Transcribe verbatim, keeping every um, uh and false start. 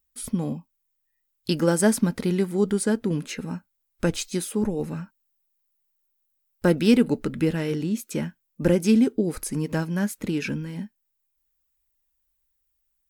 сну. И глаза смотрели в воду задумчиво, почти сурово. По берегу, подбирая листья, бродили овцы, недавно остриженные.